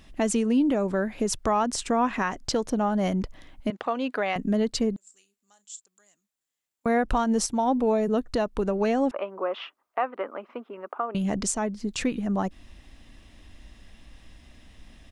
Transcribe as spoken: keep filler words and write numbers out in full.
As he leaned over, his broad straw hat tilted on end, and Pony Grant meditatively munched the brim. Whereupon the small boy looked up with a wail of anguish, evidently thinking the pony had decided to treat him like